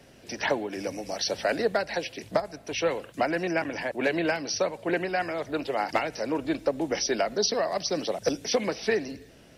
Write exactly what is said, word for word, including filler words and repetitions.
تتحول الى ممارسه فعليه بعد حاجتين، بعد التشاور مع الامين العام الحالي والامين العام السابق والامين العام اللي خدمت معاه، معناتها نور الدين الطبوبي، حسين العباسي وعبد السلام مشرع. ثم الثاني